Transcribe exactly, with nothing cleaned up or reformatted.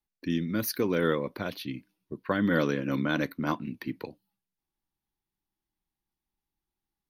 The Mescalero Apache were primarily a nomadic mountain people.